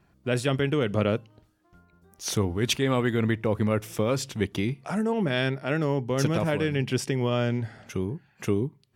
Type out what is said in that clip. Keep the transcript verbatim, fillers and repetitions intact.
let's jump into it, Bharat. So which game are we going to be talking about first, Vicky? I don't know, man. I don't know. Bournemouth had one. an interesting one. True, true.